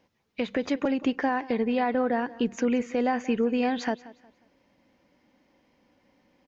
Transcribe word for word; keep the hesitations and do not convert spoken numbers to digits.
Espetxe politika Erdi Arora itzuli zela zirudien satirikoa.